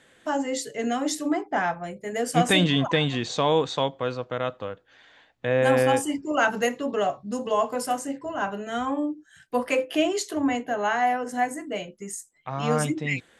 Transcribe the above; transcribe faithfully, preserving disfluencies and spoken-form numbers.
Fazer, instru- eu não instrumentava, entendeu? Só Entendi, circulava. entendi. Só, o- só o pós-operatório. Não, só É, circulava. Dentro do bloco, do bloco eu só circulava. Não, porque quem instrumenta lá é os residentes e ah, os entendi.